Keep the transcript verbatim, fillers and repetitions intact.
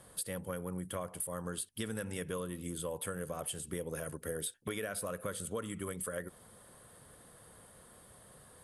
standpoint, when we've talked to farmers, given them the ability to use alternative options to be able to have repairs. We get asked a lot of questions. What are you doing for agriculture?